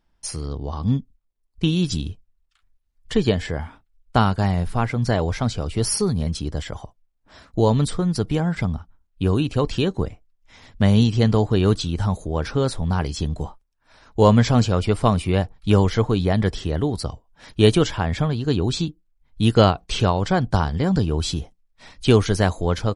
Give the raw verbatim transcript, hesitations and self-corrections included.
死亡第一集。这件事大概发生在我上小学四年级的时候。我们村子边上啊有一条铁轨，每一天都会有几趟火车从那里经过。我们上小学放学有时会沿着铁路走，也就产生了一个游戏，一个挑战胆量的游戏，就是在火车